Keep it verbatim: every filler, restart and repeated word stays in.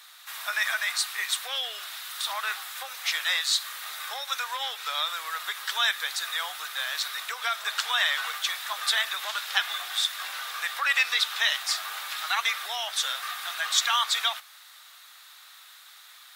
And, it, and its, its whole sort of function is, over the road there, there were a big clay pit in the olden days, and they dug out the clay, which contained a lot of pebbles. And they put it in this pit, and added water, and then started off